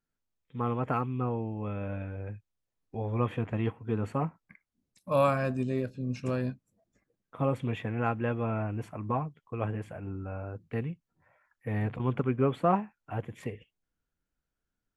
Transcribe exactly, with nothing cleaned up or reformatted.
معلومات عامة و... وجغرافيا تاريخ وكده صح؟ اه عادي ليا فيهم شوية. خلاص مش هنلعب لعبة نسأل بعض، كل واحد يسأل آه، التاني. آه، طب انت بتجاوب صح هتتسأل.